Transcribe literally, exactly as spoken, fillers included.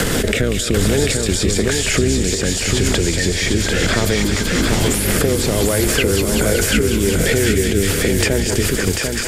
The Council of Ministers is extremely sensitive to these issues, having fought our way through a three-year period of intense difficulty.